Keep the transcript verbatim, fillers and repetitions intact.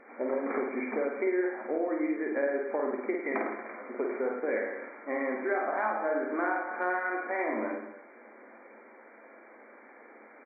and then put your stuff here, or use it as part of the kitchen to put stuff there. And throughout the house has this nice time paneling.